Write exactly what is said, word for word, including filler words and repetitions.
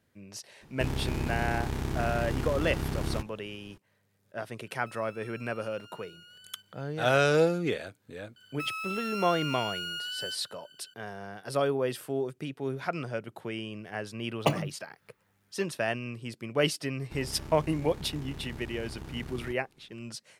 mentioned that uh, he got a lift off somebody, I think a cab driver who had never heard of Queen. Oh, yeah. Oh, yeah, yeah. Which blew my mind, says Scott, uh, as I always thought of people who hadn't heard of Queen as needles in a haystack. Since then, he's been wasting his time watching YouTube videos of people's reactions